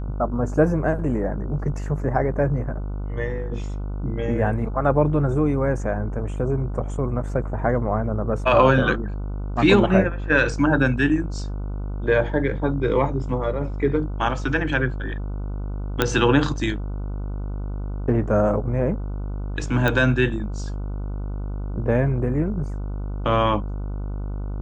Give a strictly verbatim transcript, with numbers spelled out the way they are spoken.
طب مش لازم اقلل يعني، ممكن تشوف لي حاجة تانية. ماشي ماشي. يعني وانا برضو انا ذوقي واسع يعني، انت مش لازم تحصر نفسك في حاجة معينة، انا بسمع اقول لك، تقريبا مع في كل اغنيه يا حاجة. باشا اسمها دانديليونز، لحاجه حد واحده اسمها راف كده، معرفش صدقني مش عارفها يعني، بس الاغنيه خطيره. ايه ده، اغنية ايه؟ اسمها دانديليونز. دان ديليونز. اه